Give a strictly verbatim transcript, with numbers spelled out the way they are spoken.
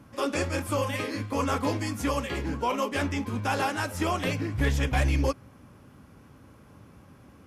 Tante persone con la convinzione, buono pianti in tutta la nazione, cresce bene in